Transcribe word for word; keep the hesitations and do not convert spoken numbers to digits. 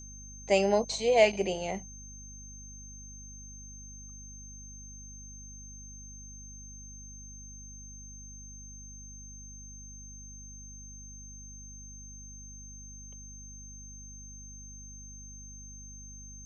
Tem um monte de regrinha.